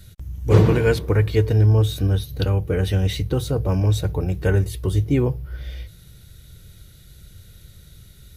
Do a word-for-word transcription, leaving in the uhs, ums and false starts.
Bueno colegas, por aquí ya tenemos nuestra operación exitosa. Vamos a conectar el dispositivo.